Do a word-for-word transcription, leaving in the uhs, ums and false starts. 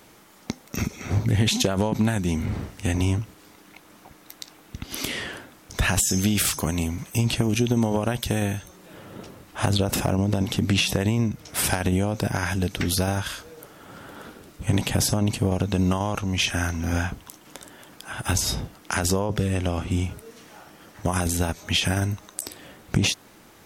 بهش جواب ندیم، یعنی تصویف کنیم. این که وجود مبارک حضرت فرمودن که بیشترین فریاد اهل دوزخ، یعنی کسانی که وارد نار میشن و از عذاب الهی معذب میشن، بیشتر